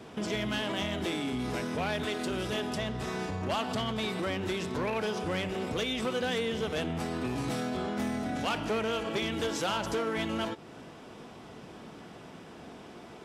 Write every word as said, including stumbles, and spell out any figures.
Jim and Andy went quietly to their tent, while Tommy grinned his broadest grin, pleased with the day's event. What could have been disaster in the